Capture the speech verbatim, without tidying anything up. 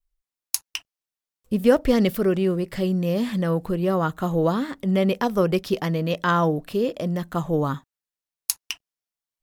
Ethiopia nĩ bũrũri ũĩkaine na ũkũria wa kahũa na nĩ athondeki anene a ũkĩ na kahũa.